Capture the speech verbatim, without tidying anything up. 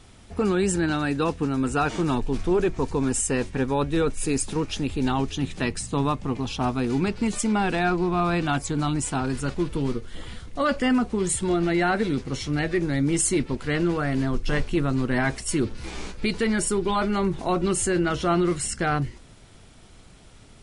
Zakon o izmenama i dopunama Zakona o kulturi po kome se prevodioci stručnih i naučnih tekstova proglašavaju umetnicima, reagovao je Nacionalni savet za kulturu. Ova tema koju smo najavili u prošlonedeljnoj emisiji pokrenula je neočekivanu reakciju. Pitanja se uglavnom odnose na žanrovska